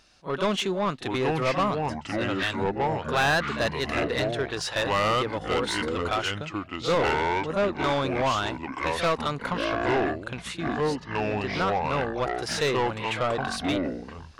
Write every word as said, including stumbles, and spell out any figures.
Or don't you want to be a Drabant? Said Olenin, glad that it had entered his head to give a horse to Lukashka. Though, without knowing why, he felt uncomfortable, confused, did not know what to say when he tried to speak.